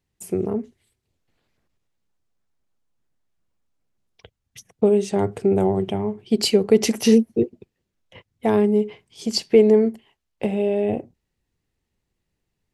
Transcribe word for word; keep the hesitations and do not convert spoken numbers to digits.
aslında. Psikoloji hakkında orada hiç yok açıkçası. Yani hiç benim eee,